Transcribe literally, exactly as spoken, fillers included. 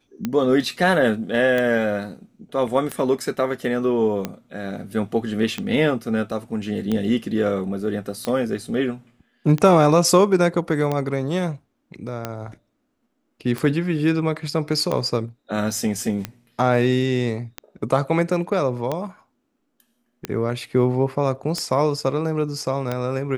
Boa noite, cara. É, tua avó me falou que você estava querendo é, ver um pouco de investimento, né? Tava com um dinheirinho aí, queria umas orientações, é isso mesmo? Então, ela soube, né, que eu peguei uma graninha da... que foi dividido uma questão pessoal, sabe? Ah, sim, sim. Aí eu tava comentando com ela, vó, eu acho que eu vou falar com o Saulo. A senhora lembra do Saulo, né? Ela lembra